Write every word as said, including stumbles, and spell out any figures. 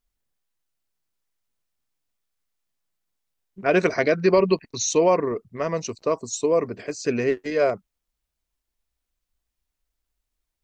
عارف الحاجات دي برضو في الصور، مهما شفتها في الصور بتحس اللي هي